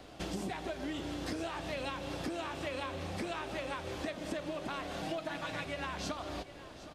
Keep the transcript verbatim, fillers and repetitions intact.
cette nuit, craser là, craser là, craser là, depuis ces montagnes, montagnes pas gagner l'argent.